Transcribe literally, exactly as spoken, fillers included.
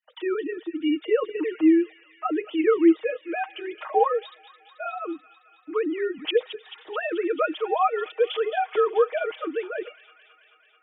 doing some detailed interviews on the Keto Recess Mastery course. Um, when you're just slamming a bunch of water, especially after a workout or something like